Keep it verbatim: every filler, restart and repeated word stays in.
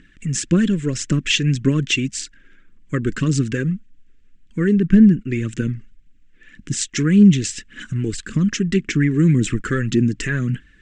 in spite of Rostopchin's broadsheets, or because of them, or independently of them. The strangest and most contradictory rumours were current in the town.